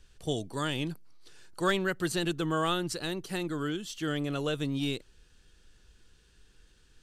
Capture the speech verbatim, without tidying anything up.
Paul Green. Green represented the Maroons and Kangaroos during an eleven-year